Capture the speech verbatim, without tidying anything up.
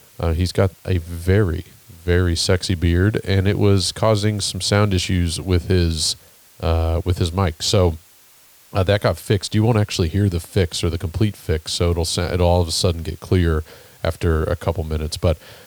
Uh, he's got a very, very sexy beard, and it was causing some sound issues with his uh, with his mic. So uh, that got fixed. You won't actually hear the fix or the complete fix, so it'll it'll all of a sudden get clear after a couple minutes. But